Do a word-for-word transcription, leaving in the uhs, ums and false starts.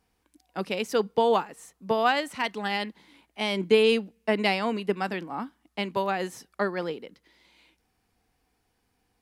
Okay, so Boaz. Boaz had land, and they and Naomi, the mother-in-law, and Boaz are related.